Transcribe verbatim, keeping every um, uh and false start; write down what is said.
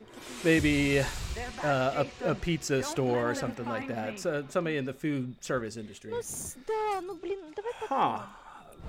maybe uh, a, a pizza store or something like that. So somebody in the food service industry. Huh.